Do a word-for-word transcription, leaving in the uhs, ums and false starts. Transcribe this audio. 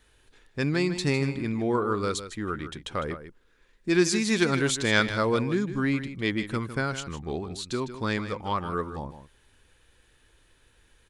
and maintained in more or less purity to type, it is easy to understand how a new breed may become fashionable and still claim the honor of long.